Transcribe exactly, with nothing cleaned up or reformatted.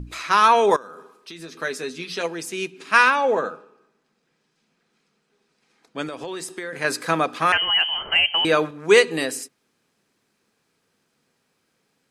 Power. Jesus Christ says, you shall receive power when the Holy Spirit has come upon you, be a witness